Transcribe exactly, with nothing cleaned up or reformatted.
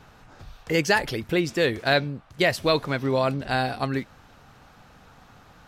Exactly. Please do. Um, yes, welcome everyone. Uh, I'm Luke.